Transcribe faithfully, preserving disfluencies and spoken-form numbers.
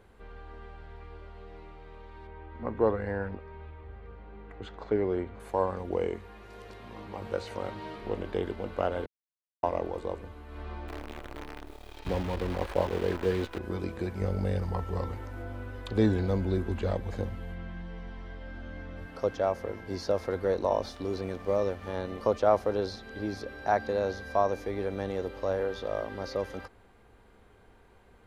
My brother Aaron was clearly far and away my best friend. Wasn't a day that went by that I thought I was of him. My mother and my father, they raised a really good young man, and my brother. They did an unbelievable job with him. Coach Alfred, he suffered a great loss, losing his brother. And Coach Alfred, is he's acted as a father figure to many of the players, uh, myself included.